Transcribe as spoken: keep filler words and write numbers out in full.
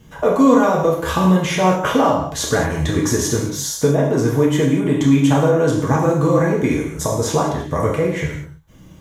A Ghurab of Karman Shah Club sprang into existence, the members of which alluded to each other as brother Ghurabians on the slightest provocation.